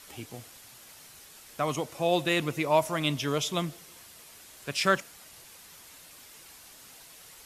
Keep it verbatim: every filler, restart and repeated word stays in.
people. That was what Paul did with the offering in Jerusalem. The church